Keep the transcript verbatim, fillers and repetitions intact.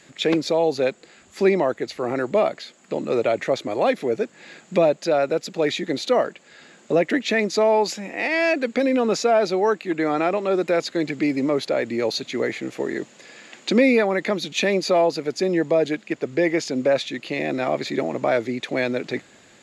chainsaws at flea markets for a hundred bucks. Don't know that I'd trust my life with it, but uh, that's a place you can start. Electric chainsaws, and eh, depending on the size of work you're doing, I don't know that that's going to be the most ideal situation for you. To me, when it comes to chainsaws, if it's in your budget, get the biggest and best you can. Now, obviously, you don't want to buy a V twin that it takes